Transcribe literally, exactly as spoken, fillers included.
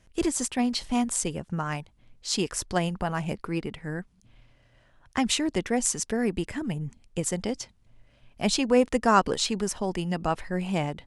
"It is a strange fancy of mine," she explained when I had greeted her. "I'm sure the dress is very becoming, isn't it?" And she waved the goblet she was holding above her head.